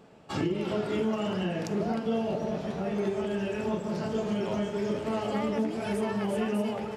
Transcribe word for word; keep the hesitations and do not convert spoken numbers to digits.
Y continúan cruzando, José Jaime Rivales, le vemos pasando con el noventa y dos K, Moreno.